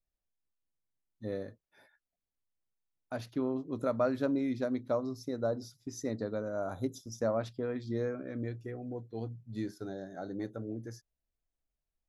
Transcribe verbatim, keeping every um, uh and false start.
É, acho que o, o trabalho já me, já me causa ansiedade o suficiente. Agora, a rede social, acho que hoje em dia é meio que um motor disso, né? Alimenta muito esse.